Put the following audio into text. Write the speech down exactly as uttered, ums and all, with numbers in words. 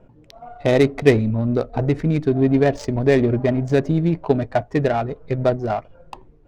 Eric Raymond ha definito due diversi modelli organizzativi come cattedrale e bazar.